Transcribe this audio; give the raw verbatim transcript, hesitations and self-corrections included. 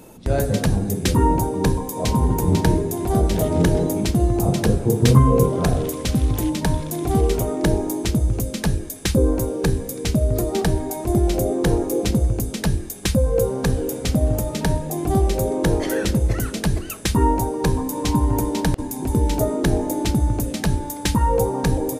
জয়